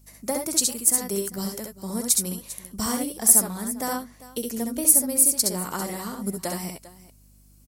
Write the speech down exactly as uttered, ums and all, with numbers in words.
दंत चिकित्सा देखभाल तक पहुंच में भारी असमानता एक लंबे समय से चला आ रहा मुद्दा है।